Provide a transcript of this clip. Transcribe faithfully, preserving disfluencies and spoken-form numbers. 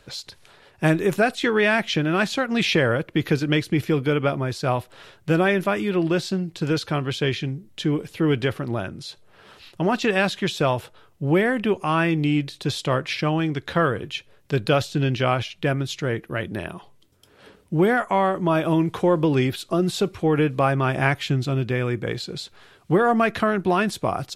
And if that's your reaction, and I certainly share it because it makes me feel good about myself, then I invite you to listen to this conversation to, through a different lens. I want you to ask yourself, where do I need to start showing the courage that Dustin and Josh demonstrate right now? Where are my own core beliefs unsupported by my actions on a daily basis? Where are my current blind spots?